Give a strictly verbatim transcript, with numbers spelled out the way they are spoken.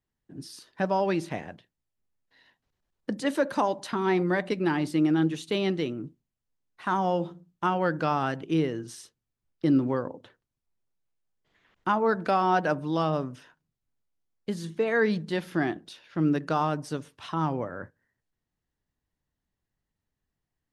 have always had a difficult time recognizing and understanding how our God is in the world. Our God of love is very different from the gods of power